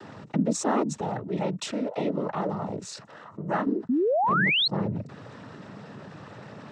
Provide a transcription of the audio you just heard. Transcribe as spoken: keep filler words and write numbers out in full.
And besides that, we had two able allies, Rum and the climate.